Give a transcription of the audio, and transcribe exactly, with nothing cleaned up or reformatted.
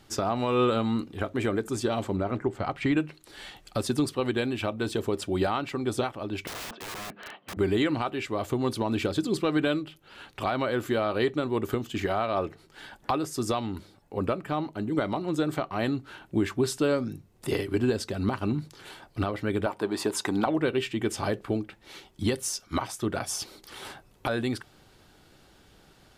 Sag mal, ähm, ich hatte mich ja letztes Jahr vom Narrenclub verabschiedet als Sitzungspräsident. Ich hatte das ja vor zwei Jahren schon gesagt, als ich Jubiläum hatte. Ich war fünfundzwanzig Jahre Sitzungspräsident, dreimal elf Jahre Redner, wurde fünfzig Jahre alt. Alles zusammen. Und dann kam ein junger Mann in unseren Verein, wo ich wusste, der würde das gern machen. Und da habe ich mir gedacht, das ist jetzt genau der richtige Zeitpunkt. Jetzt machst du das. Allerdings